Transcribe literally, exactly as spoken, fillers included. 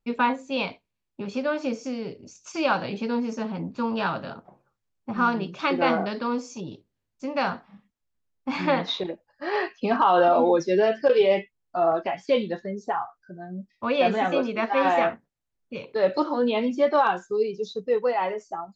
会发现有些东西是次要的，有些东西是很重要的。然后你嗯，是看待很多的，东西，真的，嗯，是挺好的，我觉得特别呃感谢你的分享，可能我也咱们谢谢你两个处的分享。在对，对不同的年龄阶段，所以就是对未来的想